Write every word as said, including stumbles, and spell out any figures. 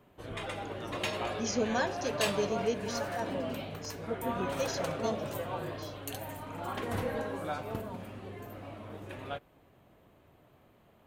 L'isomalt est un dérivé du saccharose. Ses propriétés sont bien différentes.